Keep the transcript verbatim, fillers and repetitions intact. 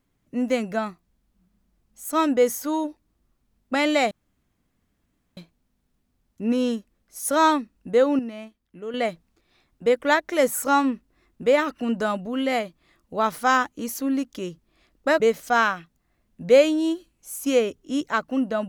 Ndegan sɔ́ɔnbesu-kpɛ́lɛ ni sɔ́ɔnbe-une lólɛ bekulakle sɔ́ɔnbe-akundan búlɛ wafá isúlíke kpɛ́ befa benyi sie i-akundan